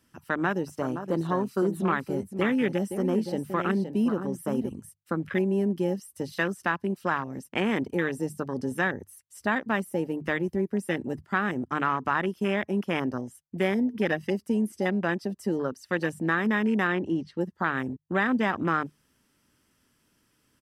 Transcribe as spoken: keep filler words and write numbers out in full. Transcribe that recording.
For Mother's Day, then Whole Foods Market. They're your destination for unbeatable savings. From premium gifts to show-stopping flowers and irresistible desserts. Start by saving thirty-three percent with Prime on all body care and candles. Then get a fifteen-stem bunch of tulips for just nine ninety-nine each with Prime. Round out mom